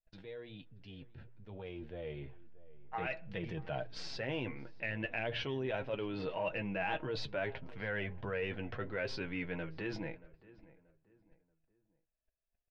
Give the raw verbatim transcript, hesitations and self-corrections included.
very deep the way they they, I, they did that. Same. And actually, I thought it was, all, in that respect, very brave and progressive even of Disney.